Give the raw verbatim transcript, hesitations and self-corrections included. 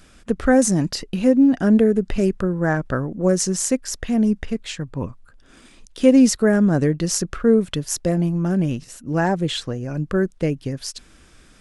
The present, hidden under the paper wrapper, was a sixpenny picture book. Kitty's grandmother disapproved of spending money lavishly on birthday gifts.